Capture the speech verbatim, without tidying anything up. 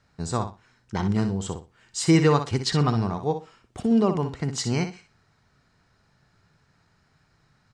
그래서 남녀노소, 세대와 계층을 막론하고 폭넓은 팬층에